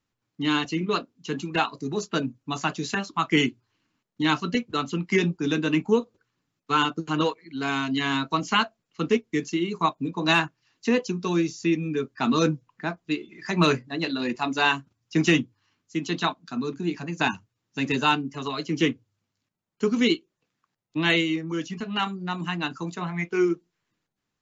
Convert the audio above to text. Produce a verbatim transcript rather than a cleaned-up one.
nhà chính luận Trần Trung Đạo từ Boston, Massachusetts, Hoa Kỳ, nhà phân tích Đoàn Xuân Kiên từ London, Anh Quốc, và từ Hà Nội là nhà quan sát, phân tích tiến sĩ khoa học Nguyễn Quang Nga. Trước hết chúng tôi xin được cảm ơn các vị khách mời đã nhận lời tham gia chương trình. Xin trân trọng cảm ơn quý vị khán thính giả dành thời gian theo dõi chương trình. Thưa quý vị, ngày mười chín tháng năm năm hai nghìn không trăm hai mươi tư,